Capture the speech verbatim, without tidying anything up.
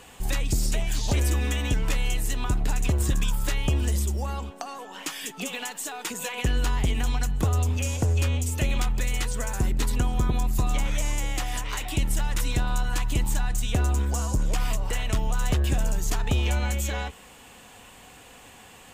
Face it, way too many bands in my pocket to be famous. Whoa, oh, you cannot talk cause I get a lot and I'm on a boat. Yeah, yeah. Stacking my bands right, but you know I won't fall. Yeah, yeah. I can't talk to y'all, I can't talk to y'all. Whoa, whoa. They know why, cause I be all on top.